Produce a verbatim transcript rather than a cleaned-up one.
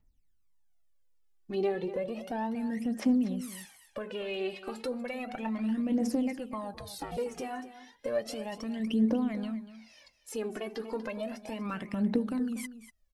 Mira, ahorita que estaba viendo esta chemis, porque es costumbre, por lo menos en Venezuela, que cuando tú sales ya de bachillerato en el quinto año, siempre tus compañeros te marcan tu camisa